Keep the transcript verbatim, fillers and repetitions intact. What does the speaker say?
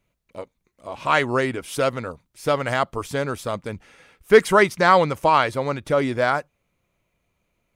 a, a high rate of seven or seven and a half percent or something. Fixed rates now in the fives. I want to tell you that.